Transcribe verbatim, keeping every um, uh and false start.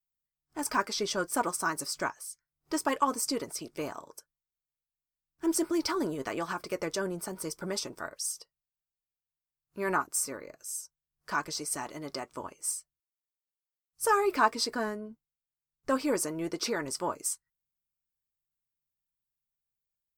as Kakashi showed subtle signs of stress. Despite all the students he'd failed. I'm simply telling you that you'll have to get their Jonin-sensei's permission first. You're not serious, Kakashi said in a dead voice. Sorry, Kakashi-kun. Though Hiruzen knew the cheer in his voice.